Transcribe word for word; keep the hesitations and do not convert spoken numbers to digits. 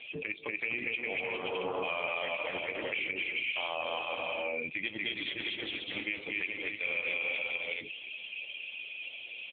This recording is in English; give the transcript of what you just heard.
It's page or uh, to give you a good description, it's going to be a